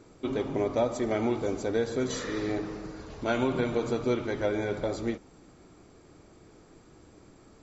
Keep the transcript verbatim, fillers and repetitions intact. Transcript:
Multe conotații, mai multe înțelesuri și mai multe învățături pe care ne le transmit.